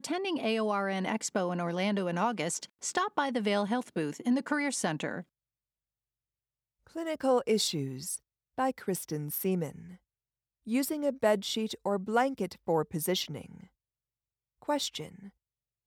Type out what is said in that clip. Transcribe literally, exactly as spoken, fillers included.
attending A O R N Expo in Orlando in August, stop by the Vail Health booth in the Career Center. Clinical Issues by Kristen Seaman. Using a bedsheet or blanket for positioning. Question: